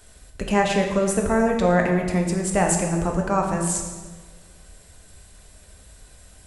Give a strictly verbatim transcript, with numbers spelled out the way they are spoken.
The cashier closed the parlor door and returned to his desk in the public office.